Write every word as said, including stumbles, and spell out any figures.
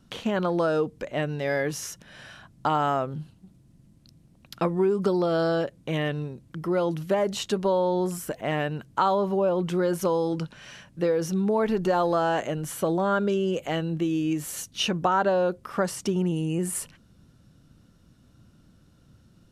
cantaloupe and there's um, arugula and grilled vegetables and olive oil drizzled. There's mortadella and salami and these ciabatta crostinis.